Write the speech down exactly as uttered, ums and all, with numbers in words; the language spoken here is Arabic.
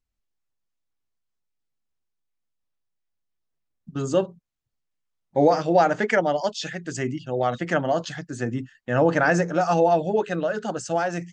بالظبط. هو هو على فكره ما لقطش حته زي دي، هو على فكره ما لقطش حته زي دي، يعني هو كان عايزك، لا هو هو كان لاقطها، بس هو عايزك